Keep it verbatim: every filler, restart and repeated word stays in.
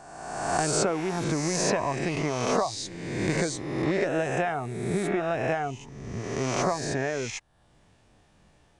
And so we have to reset our thinking on trust, because we get let down, we get let down in trust in areas.